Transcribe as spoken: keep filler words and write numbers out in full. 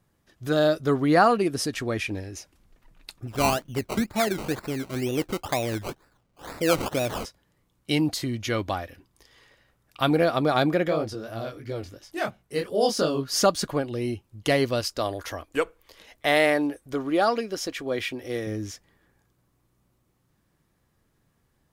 The, the reality of the situation is that the two-party system and the Electoral College forced us into Joe Biden. I'm gonna I'm gonna, I'm gonna go into the, uh, go into this. Yeah. It also subsequently gave us Donald Trump. Yep. And the reality of the situation is